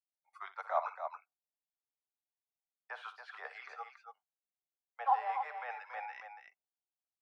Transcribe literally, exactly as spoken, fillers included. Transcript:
følt dig gammel, gammel. Jeg synes, det sker hele tiden. Men det er ikke, men, men, men